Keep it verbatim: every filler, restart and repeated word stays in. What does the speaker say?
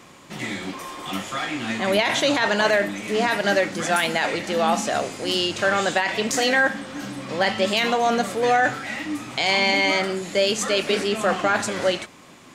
And we actually have another we have another design that we do also. We turn on the vacuum cleaner, let the handle on the floor, and they stay busy for approximately